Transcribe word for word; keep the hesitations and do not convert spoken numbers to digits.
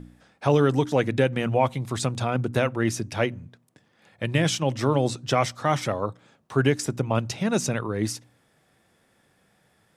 Heller had looked like a dead man walking for some time, but that race had tightened. And National Journal's Josh Kraushaar predicts that the Montana Senate race